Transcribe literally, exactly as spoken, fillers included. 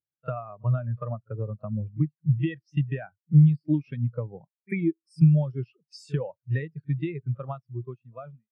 та банальная информация, которая там может быть. Верь в себя, не слушай никого. Ты сможешь все. Для этих людей эта информация будет очень важной.